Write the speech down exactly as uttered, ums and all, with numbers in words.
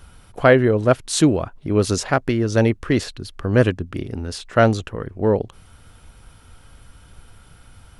Kwairyō left Suwa, he was as happy as any priest is permitted to be in this transitory world.